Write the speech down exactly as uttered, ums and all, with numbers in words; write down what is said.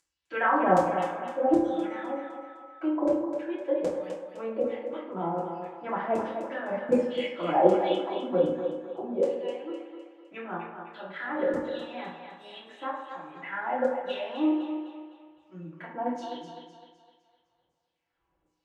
Tôi nói rồi, cái cuốn họ nói, cái cuốn thuyết tích nguyên cái cảnh bất ngờ, nhưng mà hay hay còn lại cũng bị cũng dễ ghê lắm. Nhưng mà thần thái được nha, nhan sắc, thần thái, lúc dáng, ừ, cách nói chuyện.